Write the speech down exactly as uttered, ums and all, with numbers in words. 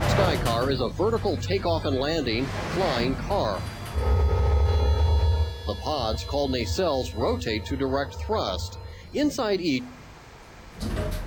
Skycar is a vertical takeoff and landing flying car. The pods, called nacelles, rotate to direct thrust. Inside each